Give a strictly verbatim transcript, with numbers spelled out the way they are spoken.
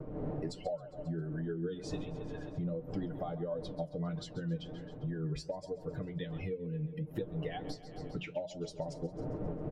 it's hard. You're you're already sitting, you know, three to five yards off the line of scrimmage. You're responsible for coming downhill and, and filling gaps, but you're also responsible